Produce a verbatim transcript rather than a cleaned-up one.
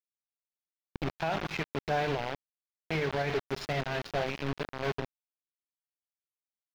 In partnership with Daylight, Clear rated the San Jose Independent